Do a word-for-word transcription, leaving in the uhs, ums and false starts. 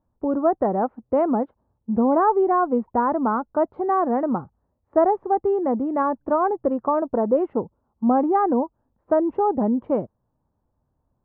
પૂર્વ તરફ તેમજ ધોળાવીરા વિસ્તારમાં કચ્છના રણમાં સરસ્વતી નદીના ત્રણ ત્રિકોણ પ્રદેશો મળ્યાનું સંશોધન છે.